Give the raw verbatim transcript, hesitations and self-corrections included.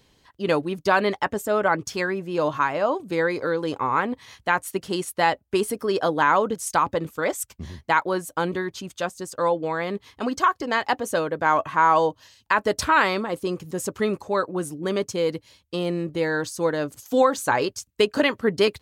You know, we've done an episode on Terry v. Ohio very early on. That's the case that basically allowed stop and frisk. Mm-hmm. That was under Chief Justice Earl Warren. And we talked in that episode about how at the time, I think the Supreme Court was limited in their sort of foresight. They couldn't predict